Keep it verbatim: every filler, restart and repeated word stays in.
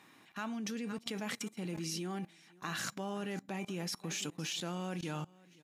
همون جوری بود که وقتی تلویزیون اخبار بدی از کشت و کشتار یا